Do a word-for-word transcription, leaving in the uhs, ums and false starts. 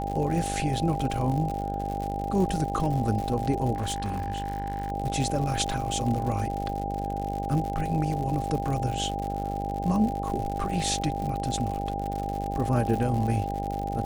or if he is not at home, go to the convent of the Augustines, which is the last house on the right, and bring me one of the brothers, monk or priest it matters not, provided only that